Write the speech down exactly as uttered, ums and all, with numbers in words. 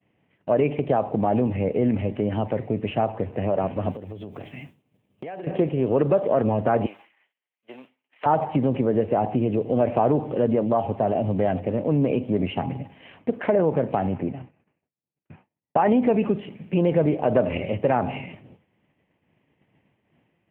और एक है कि आपको मालूम है, इल्म है कि यहाँ पर कोई पेशाब करता है और आप वहाँ पर वुज़ू कर रहे हैं। याद रखिए कि गुर्बत और मोहताजी जिन सात चीज़ों की वजह से आती है, जो उमर फारूक रज़ी अल्लाह ताला अन्हु बयान करें, उनमें एक ये भी शामिल है। तो खड़े होकर पानी पीना, पानी का भी कुछ पीने का भी अदब है, एहतराम है।